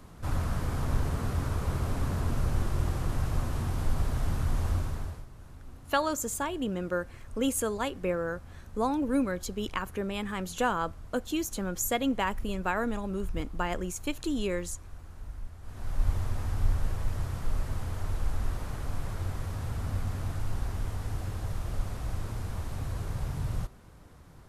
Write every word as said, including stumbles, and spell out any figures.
Fellow Society member Lisa Lightbearer, long rumored to be after Mannheim's job, accused him of setting back the environmental movement by at least fifty years.